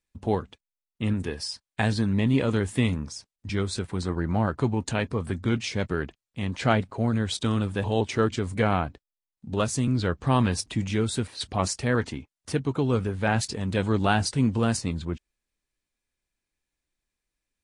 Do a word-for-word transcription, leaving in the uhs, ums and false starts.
Port. In this, as in many other things, Joseph was a remarkable type of the Good Shepherd, and chief cornerstone of the whole Church of God. Blessings are promised to Joseph's posterity, typical of the vast and everlasting blessings which